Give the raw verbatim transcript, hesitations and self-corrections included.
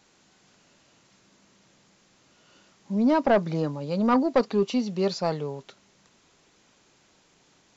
У меня проблема, я не могу подключить Сбер салют.